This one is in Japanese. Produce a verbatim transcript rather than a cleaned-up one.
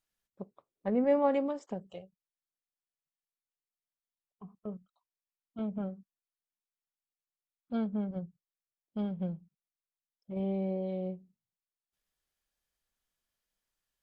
そっか。アニメもありましたっけ？あ、うん。うんうん。うんうんうん。うんうん。へえ。